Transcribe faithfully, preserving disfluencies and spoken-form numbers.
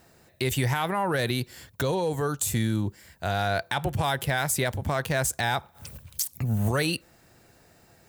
If you haven't already, go over to uh, Apple Podcasts, the Apple Podcasts app, rate